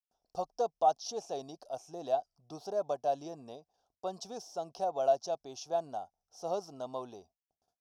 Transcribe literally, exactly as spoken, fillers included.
फक्त पाचशे सैनिक असलेल्या दुसऱ्या बटालियनने पंचवीस संख्याबळाच्या पेशव्यांना सहज नमवले.